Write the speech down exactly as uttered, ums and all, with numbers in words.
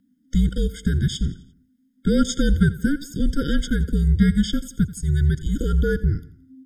Die Aufständischen. Deutschland wird selbst unter Einschränkungen der Geschäftsbeziehungen mit Iran leiden.